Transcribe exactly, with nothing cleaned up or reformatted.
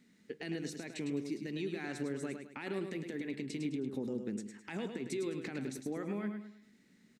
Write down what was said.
end of the spectrum with you, than you guys, where it's like, I don't think they're going to continue doing cold opens. I hope they do and kind of explore it more.